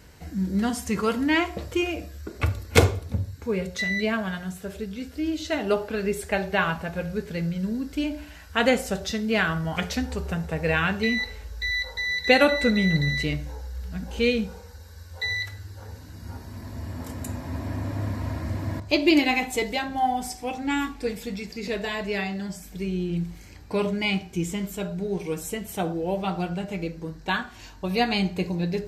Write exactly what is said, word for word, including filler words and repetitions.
i nostri cornetti, poi accendiamo la nostra friggitrice. L'ho preriscaldata per due tre minuti, adesso accendiamo a centottanta gradi per otto minuti, ok? Ebbene ragazzi, abbiamo sfornato in friggitrice ad aria i nostri cornetti senza burro e senza uova, guardate che bontà. Ovviamente, come ho detto